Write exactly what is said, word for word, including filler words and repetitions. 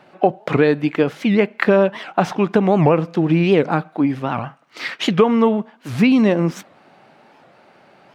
o predică, fie că ascultăm o mărturie a cuiva. Și Domnul vine în